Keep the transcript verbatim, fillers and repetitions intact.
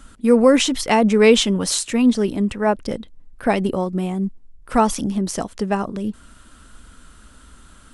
"Your worship's adoration was strangely interrupted," cried the old man, crossing himself devoutly.